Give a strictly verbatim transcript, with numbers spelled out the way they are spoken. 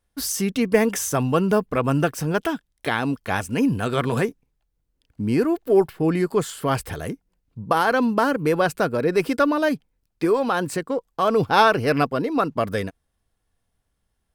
Citibank सम्बन्ध प्रबन्धकसँग त कामकाज नै नगर्नू है। मेरो पोर्टफोलियोको स्वास्थ्यलाई बारम्बार बेवास्ता गरेदेखि त मलाई त्यो मान्छेको अनुहार हेर्न पनि मन पर्दैन।